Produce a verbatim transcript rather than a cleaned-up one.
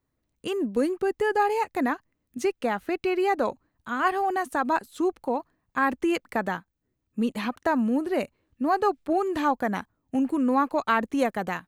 ᱤᱧ ᱵᱟᱹᱧ ᱯᱟᱹᱛᱭᱟᱹᱣ ᱫᱟᱲᱮᱭᱟᱜ ᱠᱟᱱᱟ ᱡᱮ ᱠᱮᱯᱷᱮᱴᱮᱨᱤᱭᱟ ᱫᱚ ᱟᱨᱦᱚᱸ ᱚᱱᱟ ᱥᱟᱵᱟᱜ ᱥᱩᱯ ᱠᱚ ᱟᱹᱲᱛᱤᱭᱮᱫ ᱠᱟᱫᱟ ᱾ ᱢᱤᱫ ᱦᱟᱯᱛᱟ ᱢᱩᱫᱽᱨᱮ ᱱᱚᱶᱟ ᱫᱚ ᱯᱩᱱ ᱫᱷᱟᱣ ᱠᱟᱱᱟ ᱩᱱᱠᱩ ᱱᱚᱶᱟ ᱠᱚ ᱟᱹᱲᱛᱤ ᱟᱠᱟᱫᱟ ᱾